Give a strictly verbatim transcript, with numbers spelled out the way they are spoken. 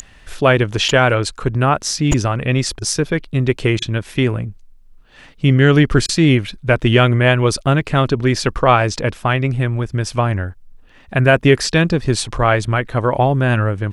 Flight of the Shadows could not seize on any specific indication of feeling. He merely perceived that the young man was unaccountably surprised at finding him with Miss Viner, and that the extent of his surprise might cover all manner of